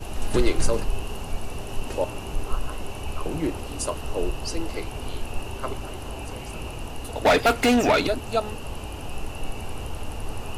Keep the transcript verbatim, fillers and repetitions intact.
歡迎收聽。九月二十號星期二，為北京唯一音。